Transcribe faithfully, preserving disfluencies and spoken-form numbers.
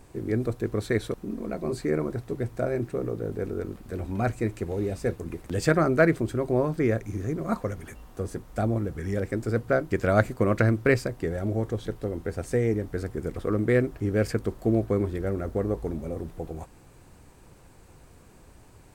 Viendo este proceso, no la considero esto que está dentro de, lo, de, de, de, de los márgenes que podía hacer, porque le echaron a andar y funcionó como dos días y de ahí no bajo la pileta. Entonces estamos, le pedí a la gente de ese plan que trabaje con otras empresas, que veamos otros, cierto, empresas serias, empresas que te resuelven bien y ver, cierto, cómo podemos llegar a un acuerdo con un valor un poco más.